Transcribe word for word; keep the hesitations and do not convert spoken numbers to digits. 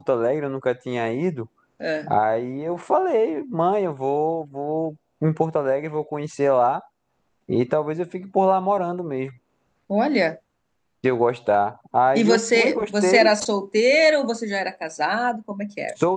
Porto Alegre, eu nunca tinha ido. É. Aí eu falei, mãe, eu vou, vou em Porto Alegre, vou conhecer lá. E talvez eu fique por lá morando mesmo, Olha. se eu gostar. E Aí eu fui, você, você gostei. era solteiro ou você já era casado? Como é que era?